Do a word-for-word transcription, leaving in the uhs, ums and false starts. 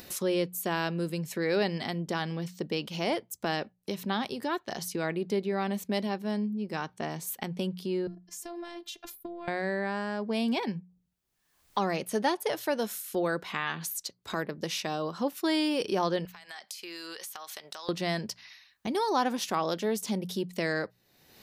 Hopefully it's uh, moving through and, and done with the big hits, but if not, you got this. You already did your Honest Midheaven. You got this. And thank you so much for uh, weighing in. All right, so that's it for the forecast part of the show. Hopefully y'all didn't find that too self-indulgent. I know a lot of astrologers tend to keep their